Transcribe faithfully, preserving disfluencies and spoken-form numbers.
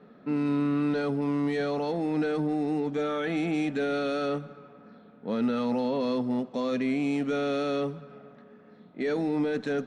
إنهم يرونه بعيدا ونراه قريبا يوم تكون